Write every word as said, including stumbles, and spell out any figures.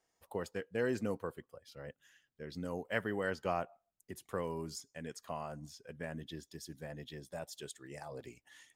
of course, there, there is no perfect place, right? There's no, everywhere's got its pros and its cons, advantages, disadvantages. That's just reality.